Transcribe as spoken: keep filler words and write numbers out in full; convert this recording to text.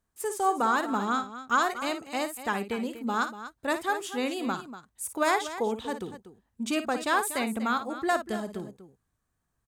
ઓગણીસો બારમાં આરએમએસ ટાઇટેનિકમાં પ્રથમ શ્રેણીમાં સ્ક્વેશ કોર્ટ હતું, જે પચાસ સેન્ટમાં ઉપલબ્ધ હતું.